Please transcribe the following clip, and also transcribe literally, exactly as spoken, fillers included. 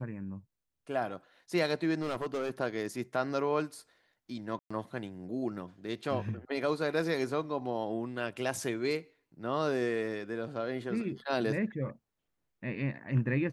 saliendo. Claro. Sí, acá estoy viendo una foto de esta que decís Thunderbolts y no conozco a ninguno. De hecho, me causa gracia que son como una clase B, ¿no? De, de los Avengers Sí, originales. de hecho, eh, eh, entre ellos